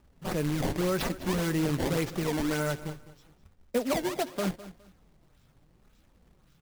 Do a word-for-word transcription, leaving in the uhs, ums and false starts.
can restore security and safety in America. It wasn't the first.